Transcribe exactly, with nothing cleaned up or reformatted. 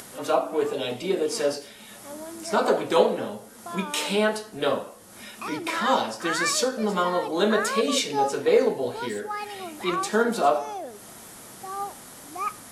comes up with an idea that says, it's not that we don't know, we can't know. Because there's a certain amount of limitation that's available here in terms of